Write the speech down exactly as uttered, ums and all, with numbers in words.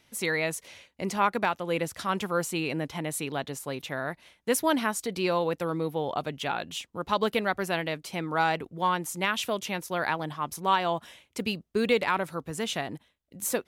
serious and talk about the latest controversy in the Tennessee legislature. This one has to deal with the removal of a judge. Republican Representative Tim Rudd wants Nashville Chancellor Ellen Hobbs Lyle to be booted out of her position. So,